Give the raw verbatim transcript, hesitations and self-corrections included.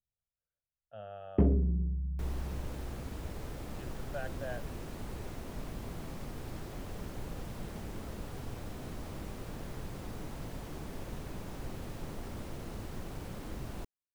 um, is the fact that